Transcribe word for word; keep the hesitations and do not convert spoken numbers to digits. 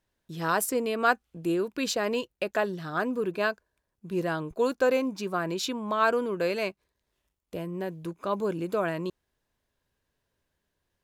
ह्या सिनेमांत देवपिश्यांनी एका ल्हान भुरग्याक भिरांकूळ तरेन जिवानशीं मारून उडयलें तेन्ना दुकां भरलीं दोळ्यांनी.